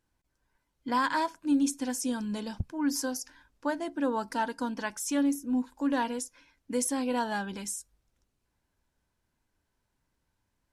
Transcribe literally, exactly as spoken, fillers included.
La administración de los pulsos puede provocar contracciones musculares desagradables.